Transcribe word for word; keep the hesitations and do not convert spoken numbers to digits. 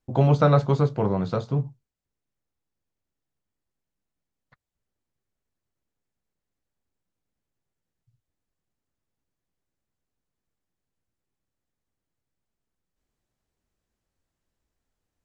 ¿Cómo están las cosas por donde estás tú?